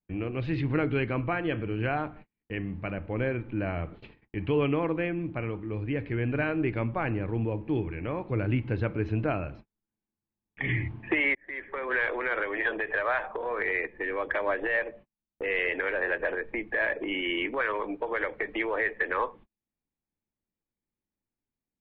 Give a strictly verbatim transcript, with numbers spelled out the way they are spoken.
no, no sé si fue un acto de campaña, pero ya eh, para poner la, eh, todo en orden para lo, los días que vendrán de campaña, rumbo a octubre, ¿no? Con las listas ya presentadas. Sí, sí, fue una, una reunión de trabajo, eh, se llevó a cabo ayer, eh, en horas de la tardecita, y bueno, un poco el objetivo es ese, ¿no?